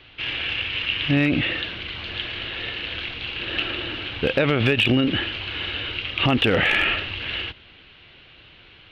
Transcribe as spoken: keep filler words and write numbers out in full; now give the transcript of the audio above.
Hey, the ever vigilant hunter.